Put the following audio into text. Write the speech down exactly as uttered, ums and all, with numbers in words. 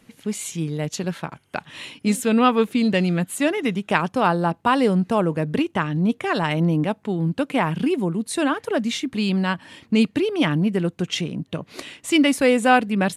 Fossilla, ce l'ho fatta. Il suo nuovo film d'animazione dedicato alla paleontologa britannica, la Henning appunto, che ha rivoluzionato la disciplina nei primi anni dell'Ottocento. Sin dai suoi esordi